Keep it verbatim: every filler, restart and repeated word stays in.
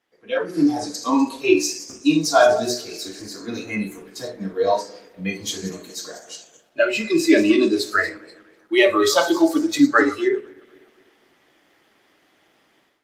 But everything has its own case inside of this case, which makes it really handy for protecting the rails and making sure they don't get scratched. Now, as you can see on the end of this frame, we have a receptacle for the tube right here.